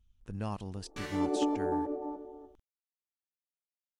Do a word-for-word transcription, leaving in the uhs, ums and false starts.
The Nautilus did not stir.